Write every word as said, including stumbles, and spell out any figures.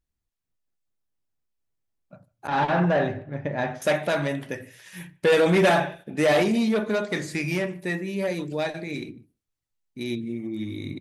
Ándale, exactamente. Pero mira, de ahí yo creo que el siguiente día igual y,